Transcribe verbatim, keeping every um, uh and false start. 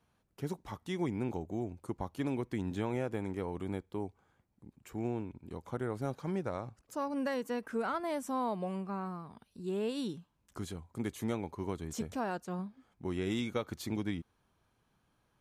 계속 바뀌고 있는 거고 그 바뀌는 것도 인정해야 되는 게 어른의 또 좋은 역할이라고 생각합니다. 그렇죠. 근데 이제 그 안에서 뭔가 예의. 그죠. 근데 중요한 건 그거죠. 이제. 지켜야죠. 뭐 예의가 그 친구들이